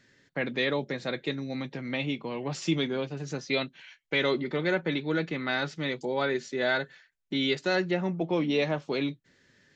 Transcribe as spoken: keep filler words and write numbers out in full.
perder o pensar que en un momento en México, algo así me dio esa sensación, pero yo creo que la película que más me dejó a desear, y esta ya es un poco vieja, fue el